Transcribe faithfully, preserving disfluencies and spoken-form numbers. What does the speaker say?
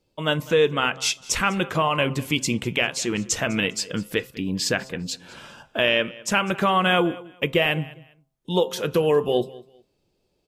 And then third match, Tam Nakano defeating Kagetsu in ten minutes and fifteen seconds. Um, Tam Nakano, again, looks adorable.